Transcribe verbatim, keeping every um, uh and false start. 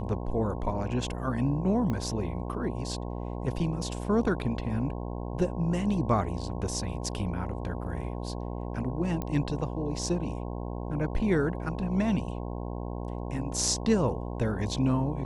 the poor apologist are enormously increased if he must further contend that many bodies of the saints came out of their graves, and went into the holy city, and appeared unto many, and still there is no